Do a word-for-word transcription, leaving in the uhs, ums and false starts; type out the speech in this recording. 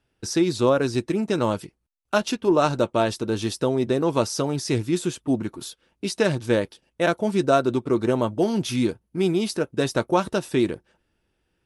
seis horas e trinta e nove. A titular da pasta da Gestão e da Inovação em Serviços Públicos, Esther Dweck, é a convidada do programa Bom Dia, Ministra, desta quarta-feira.